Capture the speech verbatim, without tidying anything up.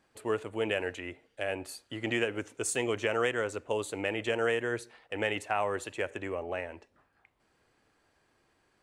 worth of wind energy. And you can do that with a single generator as opposed to many generators and many towers that you have to do on land.